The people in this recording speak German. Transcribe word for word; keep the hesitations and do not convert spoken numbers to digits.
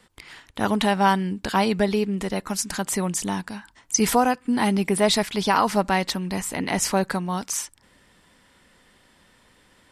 Darunter waren drei Überlebende der Konzentrationslager. Sie forderten eine gesellschaftliche Aufarbeitung des N S-Völkermords.